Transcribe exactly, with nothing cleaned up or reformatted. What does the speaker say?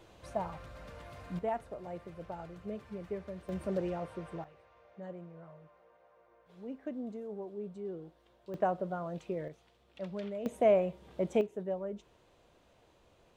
yourself. That's what life is about, is making a difference in somebody else's life, not in your own. We couldn't do what we do without the volunteers. And when they say it takes a village,